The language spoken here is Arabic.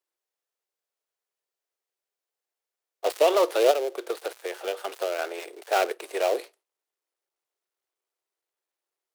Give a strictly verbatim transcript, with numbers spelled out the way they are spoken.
أصلًا لو الطيارة ممكن توصل في خلال خمسة يعني ساعة بالكتير أوي؟